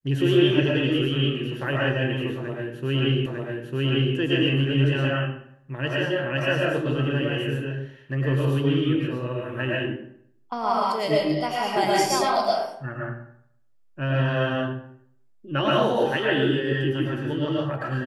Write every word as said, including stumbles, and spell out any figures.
你说英语还是跟你说英语，你说法语还是跟你说法语，所以所以这点你就像马来西亚，马来西亚是不是很多地方也是能够说英语和马来语？哦，对，那还蛮像的。嗯嗯。呃，然后还有一个地方就是温哥华，可能